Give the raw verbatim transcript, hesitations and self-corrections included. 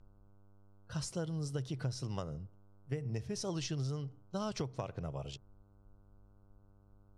Kaslarınızdaki kasılmanın ve nefes alışınızın daha çok farkına varacak.